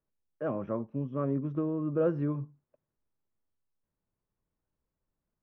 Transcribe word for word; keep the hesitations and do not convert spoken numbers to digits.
É, eu jogo com os amigos do, do Brasil.